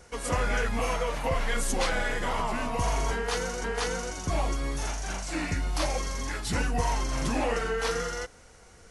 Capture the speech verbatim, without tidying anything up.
Turn that motherfucking swag on. G-Walk, G-Walk, G-Walk, do it.